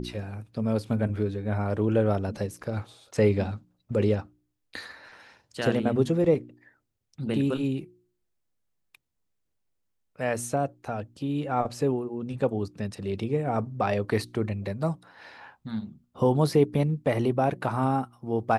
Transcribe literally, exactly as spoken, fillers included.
अच्छा, तो मैं उसमें कंफ्यूज हो गया। हाँ, रूलर वाला था इसका। सही कहा। बढ़िया। चलिए मैं चलिए। पूछूं फिर एक कि बिल्कुल। ऐसा था कि आपसे वो- उन्हीं का पूछते हैं। चलिए ठीक है, आप बायो के स्टूडेंट हैं तो हम्म। होमोसेपियन पहली बार कहाँ वो